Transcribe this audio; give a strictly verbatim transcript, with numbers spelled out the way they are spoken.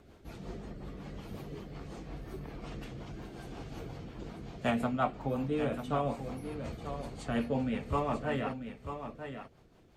แต่สำหรับคนที่แบบชอบใช้โปรเมทก็ถ้าอยากก็ถ้าอยาก